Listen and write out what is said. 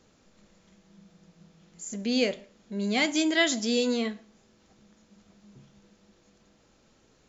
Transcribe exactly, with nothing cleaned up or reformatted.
сбер меня день рождения